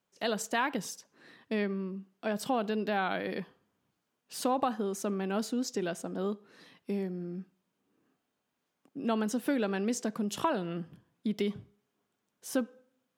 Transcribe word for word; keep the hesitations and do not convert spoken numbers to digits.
allerstærkest. Øhm, og jeg tror, at den der øh, sårbarhed, som man også udstiller sig med, øhm, når man så føler, at man mister kontrollen i det, så